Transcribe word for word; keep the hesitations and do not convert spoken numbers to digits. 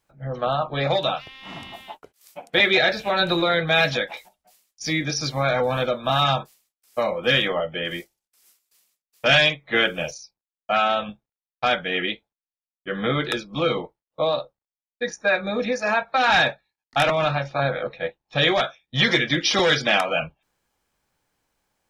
Her mom? Wait, hold on. Baby, I just wanted to learn magic. See, this is why I wanted a mom. Oh, there you are, baby. Thank goodness. Um, hi, baby. Your mood is blue. Well, fix that mood. Here's a high five. I don't want a high five. Okay. Tell you what, you're gonna do chores now, then.